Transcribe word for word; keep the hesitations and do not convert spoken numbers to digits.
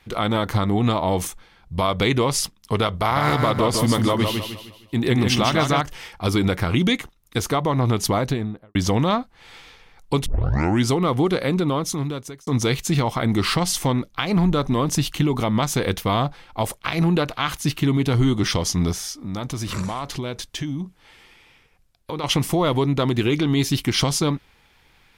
mit einer Kanone auf Barbados oder Barbados, Barbados wie man, glaube ich, in irgendeinem Schlager sagt, also in der Karibik. Es gab auch noch eine zweite in Arizona. Und Arizona wurde Ende neunzehnhundertsechsundsechzig auch ein Geschoss von hundertneunzig Kilogramm Masse etwa auf hundertachtzig Kilometer Höhe geschossen. Das nannte sich Martlet zwei. Und auch schon vorher wurden damit regelmäßig Geschosse